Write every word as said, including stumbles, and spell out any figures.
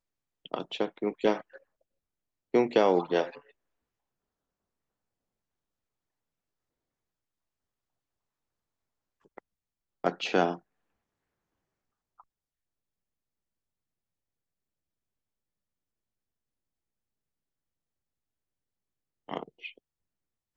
अच्छा, क्यों, क्या? क्यों, क्या हो गया? अच्छा। हाँ।